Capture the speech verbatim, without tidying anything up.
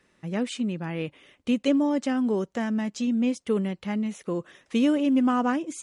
ရောက်ရှိနေပါတယ်။ဒီသင်္ဘောအကြောင်းကိုတန်မတ်ကြီး Miss Donna Dennis ကို ဗီအိုအေ မြန်မာပိုင်း